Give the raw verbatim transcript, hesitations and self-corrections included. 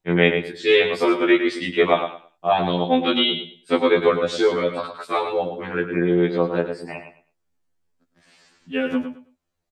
有名ですし、ソルトレイクシティ行けば、あの、本当にそこで取れた塩がたくさんも売られている状態ですね。いや、でも、